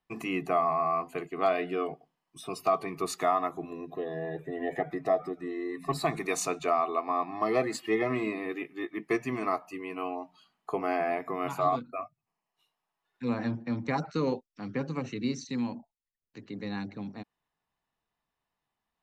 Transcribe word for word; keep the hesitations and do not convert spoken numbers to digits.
Sentita, perché vai, io sono stato in Toscana comunque, quindi mi è capitato di, forse anche di assaggiarla, ma magari spiegami, ri- ri- ripetimi un attimino com'è, com'è Ma allora, fatta. allora, è un, è un piatto, è un piatto facilissimo perché viene anche un,